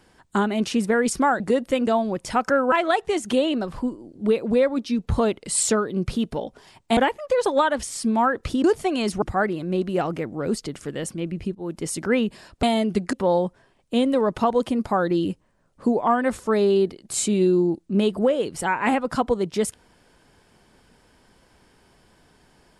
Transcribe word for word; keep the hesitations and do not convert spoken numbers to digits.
Um, and she's very smart. Good thing going with Tucker. I like this game of who, where, where would you put certain people? And I think there's a lot of smart people. Good thing is we're party, and maybe I'll get roasted for this. Maybe people would disagree. And the people in the Republican Party who aren't afraid to make waves. I, I have a couple that just